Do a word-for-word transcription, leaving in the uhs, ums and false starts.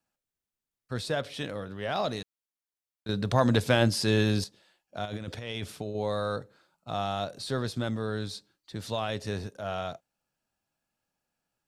perception or the reality is the Department of Defense is uh, going to pay for uh, service members to fly to uh,